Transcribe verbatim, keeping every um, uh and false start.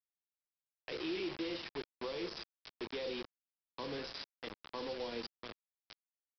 I eat a dish with rice, spaghetti, hummus, and caramelized onions.